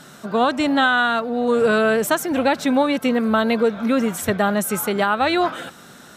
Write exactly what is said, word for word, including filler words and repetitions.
Godina u sasvim drugačijim uvjetima nego ljudi se danas iseljavaju.